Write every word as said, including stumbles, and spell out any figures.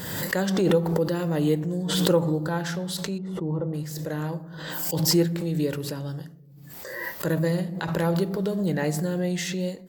Každý rok podáva jednu z troch lukášovských súhrnných správ o cirkvi v Jeruzaleme. Prvé a pravdepodobne najznámejšie